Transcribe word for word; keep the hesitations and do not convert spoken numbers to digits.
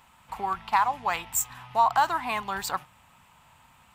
cord cattle weights, while other handlers are